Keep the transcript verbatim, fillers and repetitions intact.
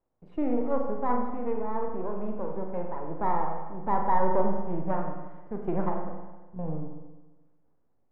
去二十磅去那个阿迪欧米斗就可以买一袋一大包东西，这样就挺好的。嗯，